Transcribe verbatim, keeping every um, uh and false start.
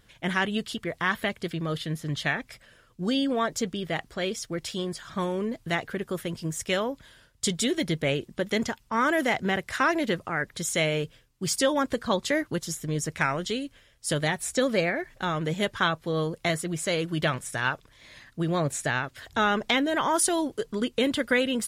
And how do you keep your affective emotions in check? We want to be that place where teens hone that critical thinking skill to do the debate, but then to honor that metacognitive arc to say, we still want the culture, which is the musicology. So that's still there. Um, the hip hop will, as we say, we don't stop. We won't stop. Um, and then also le- integrating